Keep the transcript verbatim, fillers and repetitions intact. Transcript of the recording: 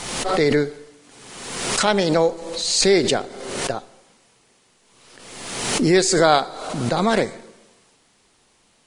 っている神の聖者だ。イエスが黙れ